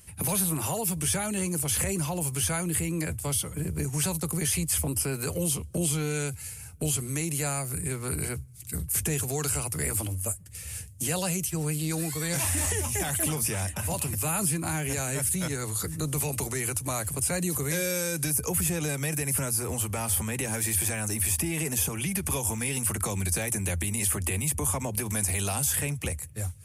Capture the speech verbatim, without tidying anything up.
Was het een halve bezuiniging? Het was geen halve bezuiniging. Het was, hoe zat het ook alweer zoiets? Want de, onze, onze, onze media vertegenwoordiger had er een van een... Jelle heet die jongen ook alweer. Ja, klopt, ja. Wat een waanzin-aria heeft hij uh, ervan proberen te maken. Wat zei die ook alweer? Uh, de officiële mededeling vanuit onze baas van Mediahuis is... we zijn aan het investeren in een solide programmering voor de komende tijd. En daarbinnen is voor Danny's programma op dit moment helaas geen plek. Ja.